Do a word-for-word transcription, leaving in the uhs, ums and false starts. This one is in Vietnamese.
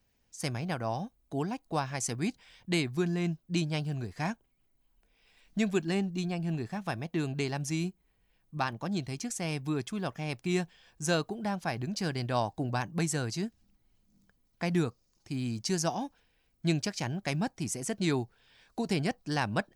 Xe máy nào đó cố lách qua hai xe buýt để vươn lên đi nhanh hơn người khác. Nhưng vượt lên đi nhanh hơn người khác vài mét đường để làm gì? Bạn có nhìn thấy chiếc xe vừa chui lọt khe hẹp kia giờ cũng đang phải đứng chờ đèn đỏ cùng bạn bây giờ chứ? Cái được thì chưa rõ, nhưng chắc chắn cái mất thì sẽ rất nhiều. Cụ thể nhất là mất